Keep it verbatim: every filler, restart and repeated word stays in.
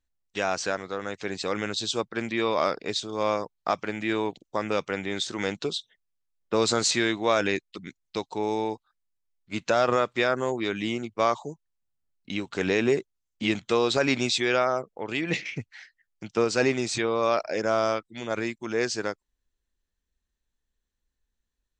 ya se va a notar una diferencia, o al menos eso aprendió, a- eso ha aprendido cuando he aprendido instrumentos, todos han sido iguales, to- tocó guitarra, piano, violín y bajo y ukelele, y en todos al inicio era horrible, en todos al inicio ah, era como una ridiculez, era